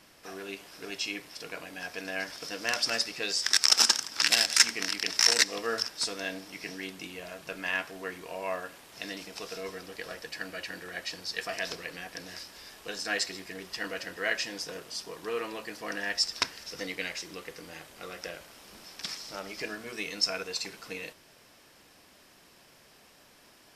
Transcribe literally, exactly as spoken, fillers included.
for really, really cheap. Still got my map in there. But the map's nice because maps you can you can fold them over, so then you can read the uh, the map of where you are, and then you can flip it over and look at like the turn-by-turn directions if I had the right map in there. But it's nice because you can read the turn-by-turn directions. That's what road I'm looking for next. But then you can actually look at the map. I like that. Um, you can remove the inside of this too to clean it.